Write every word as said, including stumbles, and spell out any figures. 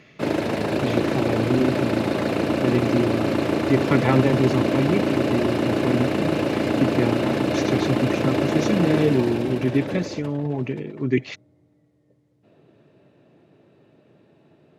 J'ai travaillé euh, avec des, des programmes d'aide aux employés, pour des employés qui étaient en situation de confinement professionnel ou, ou de dépression ou de, ou de